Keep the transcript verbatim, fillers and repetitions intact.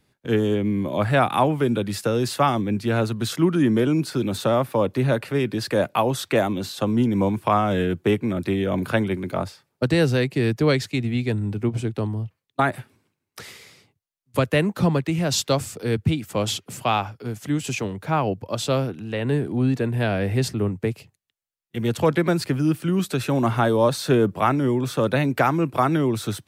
Øhm, og her afventer de stadig svar, men de har altså besluttet i mellemtiden at sørge for, at det her kvæg, det skal afskærmes som minimum fra øh, bækken og det omkringliggende græs. Og det er altså ikke, det var ikke sket i weekenden, da du besøgte området? Nej. Hvordan kommer det her stof, P F O S, fra flyvestationen Karup og så lande ude i den her Hesselund Bæk? Jamen, jeg tror, at det, man skal vide, flyvestationer har jo også brandøvelser, og der er en gammel brandøvelsesbog